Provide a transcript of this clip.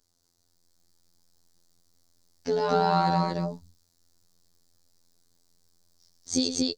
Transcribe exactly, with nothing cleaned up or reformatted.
Claro. Sí, sí.